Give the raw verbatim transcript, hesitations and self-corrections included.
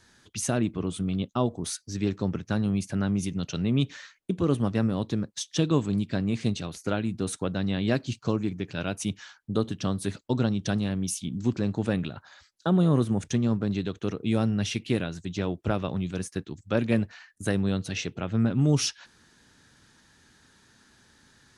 Podpisali porozumienie AUKUS z Wielką Brytanią i Stanami Zjednoczonymi i porozmawiamy o tym, z czego wynika niechęć Australii do składania jakichkolwiek deklaracji dotyczących ograniczania emisji dwutlenku węgla. A moją rozmówczynią będzie dr Joanna Siekiera z Wydziału Prawa Uniwersytetu w Bergen, zajmująca się prawem mórz.